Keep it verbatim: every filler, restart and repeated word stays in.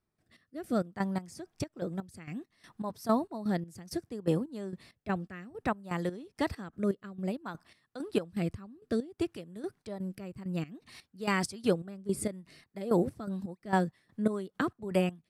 góp phần tăng năng suất, chất lượng nông sản. Một số mô hình sản xuất tiêu biểu như trồng táo trong nhà lưới kết hợp nuôi ong lấy mật, ứng dụng hệ thống tưới tiết kiệm nước trên cây thanh nhãn và sử dụng men vi sinh để ủ phân hữu cơ, nuôi ốc bươu đen